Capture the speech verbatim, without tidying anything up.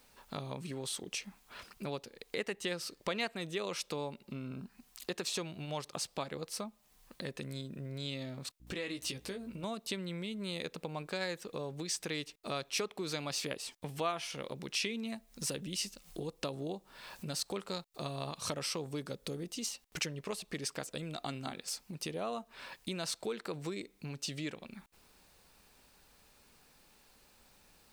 в его случае. Вот. Это те... Понятное дело, что это все может оспариваться, это не, не приоритеты, но, тем не менее, это помогает выстроить четкую взаимосвязь. Ваше обучение зависит от того, насколько хорошо вы готовитесь, причем не просто пересказ, а именно анализ материала, и насколько вы мотивированы.